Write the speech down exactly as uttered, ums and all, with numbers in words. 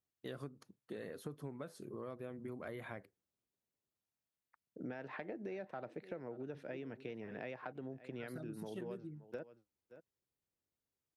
ياخد صوتهم بس ويقعد يعمل بيهم اي حاجه. ما الحاجات ديت على فكرة موجودة في أي مكان، يعني أي حد ممكن يعمل الموضوع ده.